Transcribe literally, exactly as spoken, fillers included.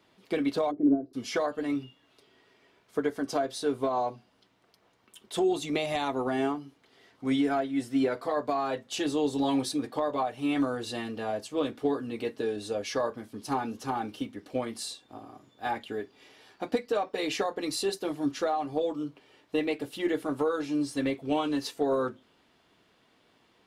going to be talking about some sharpening for different types of uh, tools you may have around. We uh, use the uh, carbide chisels along with some of the carbide hammers, and uh, it's really important to get those uh, sharpened from time to time, keep your points uh, accurate. I picked up a sharpening system from Trowel and Holden. They make a few different versions. They make one that's for